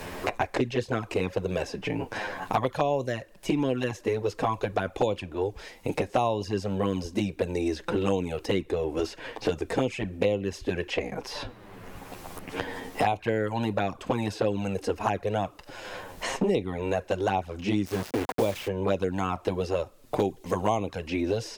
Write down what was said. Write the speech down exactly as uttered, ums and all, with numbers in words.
I could just not care for the messaging. I recall that Timor-Leste was conquered by Portugal, and Catholicism runs deep in these colonial takeovers, so the country barely stood a chance. After only about twenty or so minutes of hiking up, sniggering at the life of Jesus, and questioning whether or not there was a, quote, Veronica Jesus,